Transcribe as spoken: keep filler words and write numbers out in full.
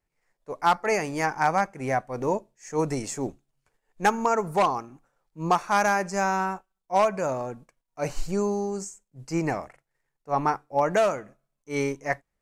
तो आपणे अहींया आवा क्रियापदों शोधीशुं। Number one, Maharaja ordered a huge dinner. तो आमां ऑर्डर्ड ए